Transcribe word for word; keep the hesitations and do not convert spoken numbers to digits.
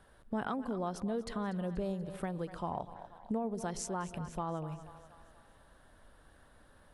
My uncle lost no time in obeying the friendly call, nor was I slack in following.